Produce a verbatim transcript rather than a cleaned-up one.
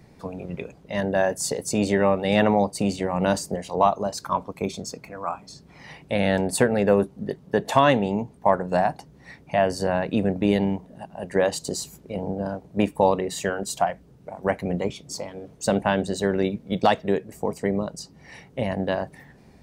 we need to do it. And uh, it's, it's easier on the animal, it's easier on us, and there's a lot less complications that can arise. And certainly those, the, the timing part of that has uh, even been addressed as in uh, beef quality assurance type uh, recommendations, and sometimes as early, you'd like to do it before three months. And uh,